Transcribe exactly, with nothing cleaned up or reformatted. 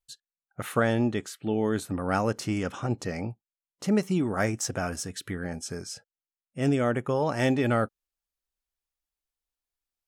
A friend explores the morality of hunting. Timothy writes about his experiences. In the article and in our